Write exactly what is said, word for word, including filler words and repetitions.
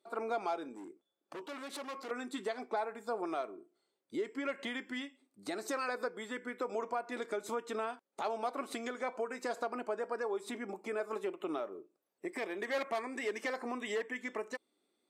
మాత్రంగా మారింది. పొత్తుల విషయంలో తొలి నుంచి జగన్ క్లారిటీతో ఉన్నారు. ఏపీలో టీడీపీ, జనసేన లేదా బీజేపీతో మూడు పార్టీలు కలిసి వచ్చినా తాము మాత్రం సింగిల్ గా పోటీ చేస్తామని పదే పదే వైసీపీ ముఖ్య నేతలు చెబుతున్నారు. ఇక రెండు వేల పంతొమ్మిది ఎన్నికలకు ముందు ఏపీకి ప్రత్యేక